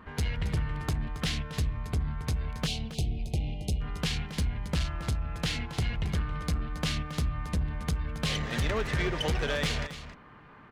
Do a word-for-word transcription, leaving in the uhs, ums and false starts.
And you know what's beautiful today?